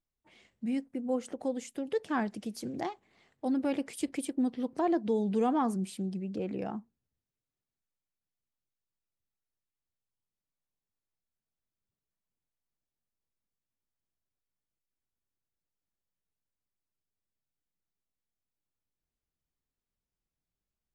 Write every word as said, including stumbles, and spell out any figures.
Büyük bir boşluk oluşturdu ki artık içimde. Onu böyle küçük küçük mutluluklarla dolduramazmışım gibi geliyor.